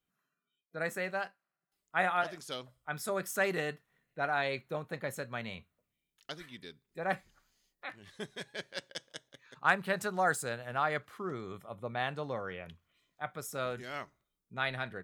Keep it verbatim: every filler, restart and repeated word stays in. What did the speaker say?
Did I say that? I, I I think so. I'm so excited that I don't think I said my name. I think you did. Did I? I'm Kenton Larson, and I approve of The Mandalorian, episode yeah. nine hundred.